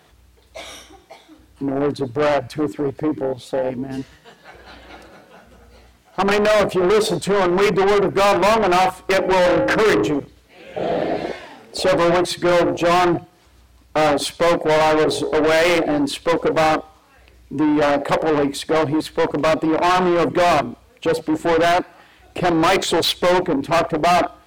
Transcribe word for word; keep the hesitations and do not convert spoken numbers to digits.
In the words of Brad, two or three people say amen. How many know if you listen to and read the Word of God long enough, it will encourage you? Amen. Several weeks ago, John uh, spoke while I was away and spoke about the uh, couple of weeks ago, he spoke about the army of God. Just before that, Ken Meixel spoke and talked about